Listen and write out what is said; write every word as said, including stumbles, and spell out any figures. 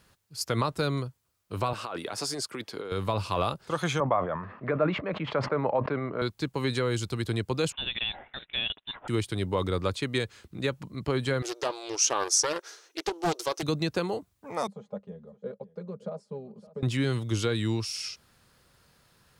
z tematem Valhalla, Assassin's Creed Valhalla. Trochę się obawiam. Gadaliśmy jakiś czas temu o tym, ty powiedziałeś, że tobie to nie podeszło. To nie była gra dla ciebie. Ja powiedziałem, że dam mu szansę i to było dwa tygodnie temu? No coś takiego. Od tego czasu spędziłem w grze już